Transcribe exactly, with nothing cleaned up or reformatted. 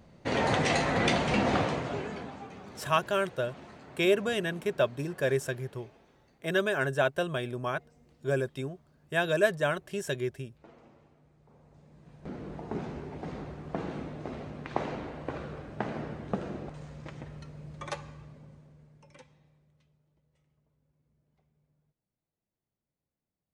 छाकाणि त केरु बि इन्हनि खे तब्दील करे सघे थो, इन में अणॼातल मइलूमात, ग़लतियूं या ग़लति ॼाण थी सघे थी।